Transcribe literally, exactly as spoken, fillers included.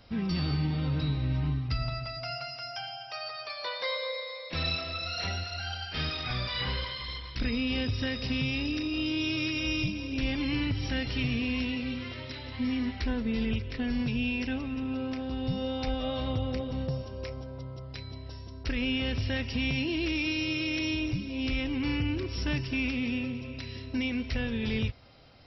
പ്രിയ സഖി N സഖി നിൻ കവിളിൽ കണ്ണീരോ പ്രിയ സഖി N സഖി നിൻ കവിളിൽ